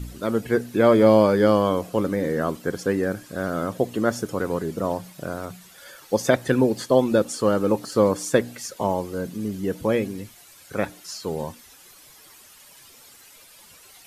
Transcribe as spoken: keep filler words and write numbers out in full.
Nej, men pre- ja, ja, jag håller med i allt det du säger. Eh, hockeymässigt har det varit bra. Eh, och sett till motståndet så är väl också sex av nio poäng rätt så